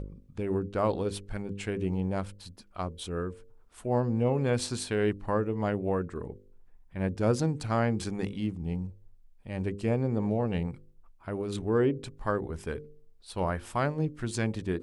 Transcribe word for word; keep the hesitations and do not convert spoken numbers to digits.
they were doubtless penetrating enough to observe, formed no necessary part of my wardrobe, and a dozen times in the evening, and again in the morning, I was worried to part with it, so I finally presented it